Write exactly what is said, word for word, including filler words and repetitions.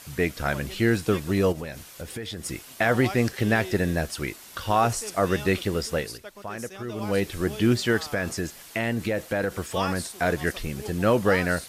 big time. And here's the real win. Efficiency. Everything's connected in NetSuite. Costs are ridiculous lately. Find a proven way to reduce your expenses and get better performance out of your team. It's a no-brainer.